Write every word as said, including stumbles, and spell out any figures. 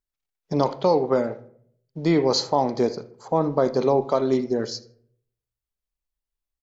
In October, D was founded, formed by the local leaders.